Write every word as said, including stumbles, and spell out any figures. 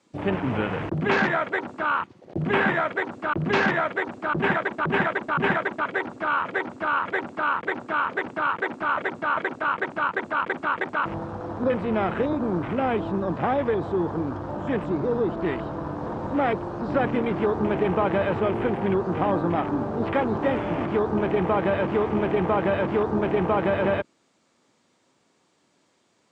finden würde. Wir ihr Wichser! Wir ihr Wichser! Wir ihr Wichser! Wir ihr Wichser! Wir ihr Wichser! Wir ihr Wichser! Wichser! Wichser! Wichser! Wichser! Wichser! Wichser! Wichser! Wichser! Wichser! Wichser! Wichser! Wichser! Wenn Sie nach Regen, Schleichen und Highways suchen, sind Sie hier richtig. Mike, sag dem Idioten mit dem Bagger, er soll fünf Minuten Pause machen. Ich kann nicht denken. Idioten mit dem Bagger, Idioten mit dem Bagger, Idioten mit dem Bagger,